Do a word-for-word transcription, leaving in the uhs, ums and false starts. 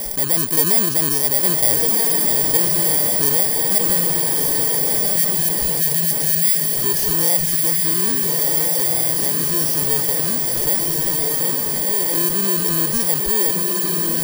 Madame Clément vous en dira davantage. Le cinéaste bien connu, qui a réalisé ses interdits, c'est ça? Et vous nous, nous dire un peu